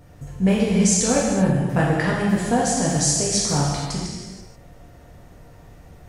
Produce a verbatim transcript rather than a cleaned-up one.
made a historic moment by becoming the first ever spacecraft to